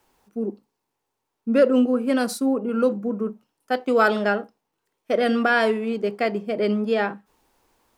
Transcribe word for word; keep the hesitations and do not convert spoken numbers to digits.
Mbeɗu ngu hina suuɗi lobbudu tatiwal ngal, heɗen mbaawi wiide kadi heɗen njiya.